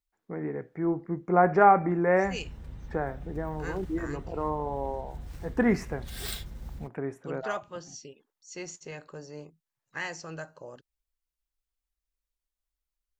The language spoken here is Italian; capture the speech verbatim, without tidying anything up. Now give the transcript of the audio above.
come dire, più, più plagiabile, Sì, cioè, vediamo come an- dirlo, anche. però è triste, è triste, vero? Purtroppo sì. Sì, sì, è così. Eh, sono d'accordo.